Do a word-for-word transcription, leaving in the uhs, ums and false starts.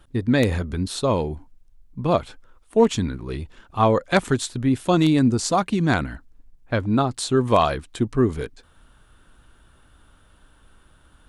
It may have been so, but, fortunately, our efforts to be funny in the Saki manner have not survived to prove it.